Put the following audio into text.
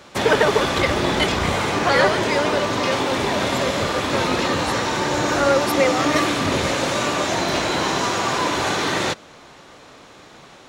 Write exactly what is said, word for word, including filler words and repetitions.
Oh, it was way longer.